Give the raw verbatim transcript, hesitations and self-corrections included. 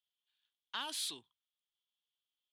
asụ̀